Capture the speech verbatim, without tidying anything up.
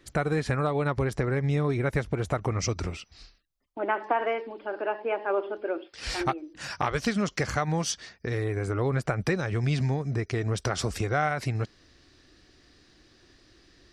Buenas tardes, enhorabuena por este premio y gracias por estar con nosotros. Buenas tardes, muchas gracias a vosotros también. A, a veces nos quejamos, eh, desde luego en esta antena, yo mismo, de que nuestra sociedad y nuestra